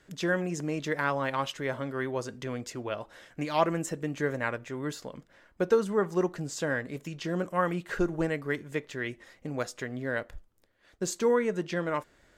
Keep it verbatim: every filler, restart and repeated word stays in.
Germany's major ally Austria-Hungary wasn't doing too well, and the Ottomans had been driven out of Jerusalem. But those were of little concern if the German army could win a great victory in Western Europe. The story of the German